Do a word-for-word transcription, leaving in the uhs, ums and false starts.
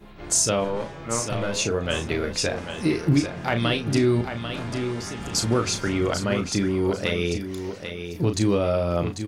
So, so I'm not sure what I'm gonna do exactly. We, I might do. I might do. It's worse for you. I might do a. a we'll do a.